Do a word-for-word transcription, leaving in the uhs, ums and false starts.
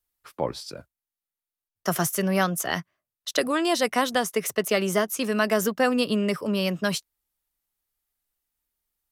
w Polsce. To fascynujące. Szczególnie, że każda z tych specjalizacji wymaga zupełnie innych umiejętności.